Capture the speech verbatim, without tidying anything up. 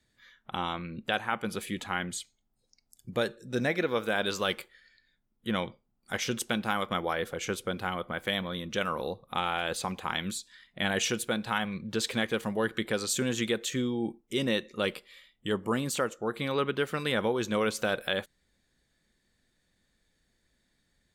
Um, that happens a few times. But the negative of that is like, you know, I should spend time with my wife. I should spend time with my family in general uh, sometimes. And I should spend time disconnected from work, because as soon as you get too in it, like your brain starts working a little bit differently. I've always noticed that if